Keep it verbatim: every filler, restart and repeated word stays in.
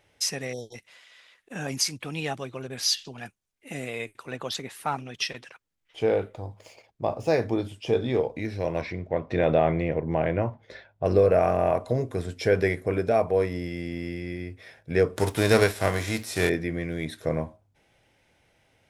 essere eh, in sintonia poi con le persone, e con le cose che fanno, eccetera. Certo, ma sai che pure succede? Io, io ho una cinquantina d'anni ormai, no? Allora, comunque succede che con l'età poi le opportunità per fare amicizie diminuiscono.